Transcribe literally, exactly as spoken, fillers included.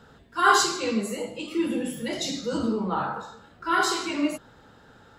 Kan şekerimizin iki yüzün üstüne çıktığı durumlardır. Kan şekerimiz